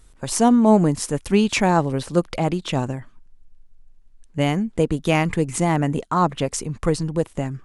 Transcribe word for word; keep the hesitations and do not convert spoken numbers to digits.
For some moments the three travelers looked at each other. Then they began to examine the objects imprisoned with them.